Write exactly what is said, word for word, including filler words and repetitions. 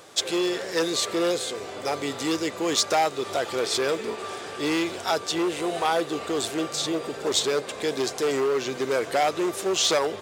Que eles cresçam na medida que o Estado está crescendo e atinjam mais do que os vinte e cinco por cento que eles têm hoje de mercado em função